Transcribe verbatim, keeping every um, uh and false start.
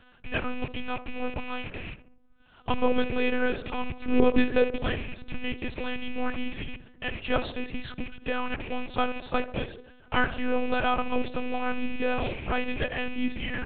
never looking up nor behind him. A moment later, as Tom threw up his head plans to make his landing more easy, and just as he swooped down at one side of the cyclist, our hero let out a most alarming yell right into Andy's ear.